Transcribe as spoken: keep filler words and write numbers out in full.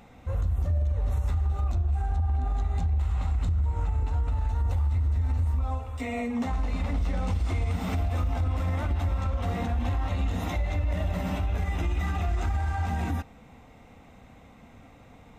Not even joking, don't know where I'm going, I'm not even scared. Baby, I'm alive.